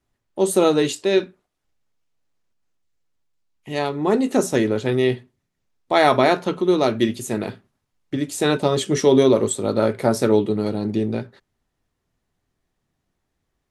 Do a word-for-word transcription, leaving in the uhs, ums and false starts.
O sırada işte ya manita sayılır. Hani baya baya takılıyorlar bir iki sene. Bir iki sene tanışmış oluyorlar o sırada kanser olduğunu öğrendiğinde.